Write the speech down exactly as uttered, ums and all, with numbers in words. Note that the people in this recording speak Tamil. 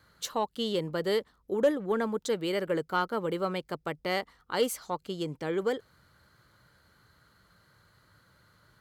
ட்ச் என்பது உடல் ஊனமுற்ற வீரர்களுக்காக வடிவமைக்கப்பட்ட ஐஸ் ஹாக்கியின் தழுவல்.